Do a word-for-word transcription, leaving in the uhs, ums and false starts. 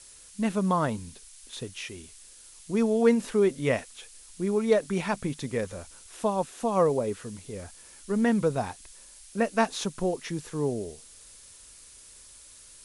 "Never mind," said she. "We will win through it yet. We will yet be happy together, far, far away from here. Remember that. Let that support you through all."